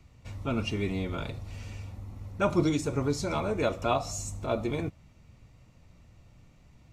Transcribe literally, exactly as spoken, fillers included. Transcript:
ma non ci venivi mai. Da un punto di vista professionale in realtà sta diventando